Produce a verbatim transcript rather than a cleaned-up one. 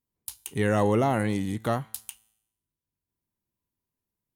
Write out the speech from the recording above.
Ìràwọ̀ láàrin ìyíká.